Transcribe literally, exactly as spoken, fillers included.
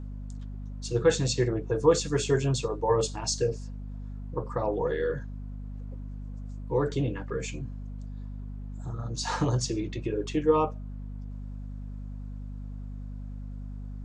So the question is here, do we play Voice of Resurgence or Boros Mastiff or Crow Warrior or Guinean Apparition? Um, so let's see, we get to go two drop.